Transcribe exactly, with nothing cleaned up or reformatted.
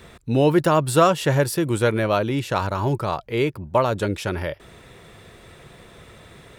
مووٹاپزھا شہر سے گزرنے والی شاہراہوں کا ایک بڑا جنکشن ہے۔